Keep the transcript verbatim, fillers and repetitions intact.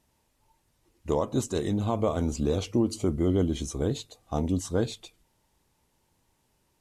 Dort ist er Inhaber eines Lehrstuhls für Bürgerliches Recht, Handelsrecht